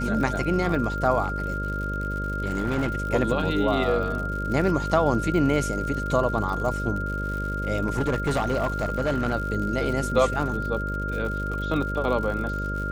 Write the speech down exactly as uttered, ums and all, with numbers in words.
نعم محتاجين نعم نعمل محتوى على الحاجات دي. يعني بما انك بتتكلم في والله الموضوع، آه، نعمل محتوى ونفيد الناس، يعني نفيد الطلبه، نعرفهم. آه، المفروض يركزوا عليه اكتر بدل ما انا بنلاقي ناس مش بالظبط فاهمه. بالظبط، آه، خصوصا الطلبة الناس